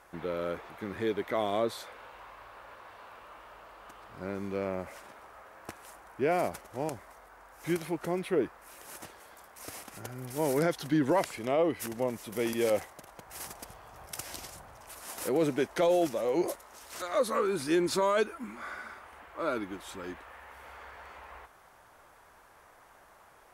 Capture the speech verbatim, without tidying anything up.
And uh, you can hear the cars. And uh, yeah, well, beautiful country. Uh, well, we have to be rough, you know, if we want to be. Uh... It was a bit cold though. Oh, so this is the inside. I had a good sleep.